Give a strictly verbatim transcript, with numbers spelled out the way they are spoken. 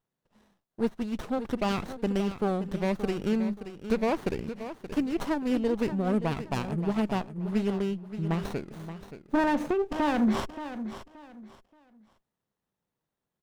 with when you talked about the need for diversity in diversity. Can you tell me a little bit more about that and why that really matters? Well, I think um,